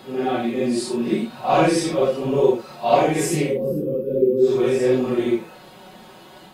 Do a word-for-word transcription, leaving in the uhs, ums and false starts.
నిర్ణయం తీసుకుంది. ఆరోగ్యశ్రీ పథకంలో ఆరోగ్యశ్రీ